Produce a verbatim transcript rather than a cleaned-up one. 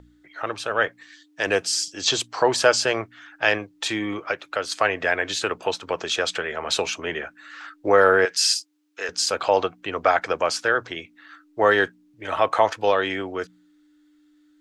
You're one hundred percent right. And it's it's just processing. And to, because it's funny, Dan, I just did a post about this yesterday on my social media, where it's, it's I called it, you know, back of the bus therapy, where you're, you know, how comfortable are you with